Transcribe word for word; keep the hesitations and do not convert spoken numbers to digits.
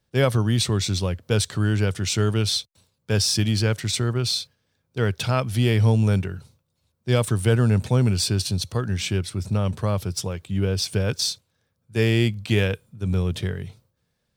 They offer resources like Best Careers After Service, Best Cities After Service. They're a top V A home lender. They offer veteran employment assistance partnerships with nonprofits like U S Vets. They get the military.